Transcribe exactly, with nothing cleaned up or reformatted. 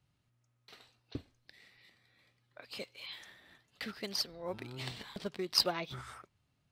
Okay. Cooking some Robbie. The boot swag.